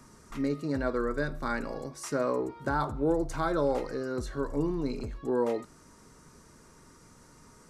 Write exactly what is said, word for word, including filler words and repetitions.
making another event final. So that world title is her only world.